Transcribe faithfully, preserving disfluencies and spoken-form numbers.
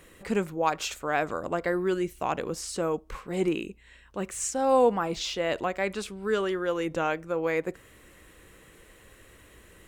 could have watched forever. Like, I really thought it was so pretty. Like, so my shit. Like, I just really, really dug the way the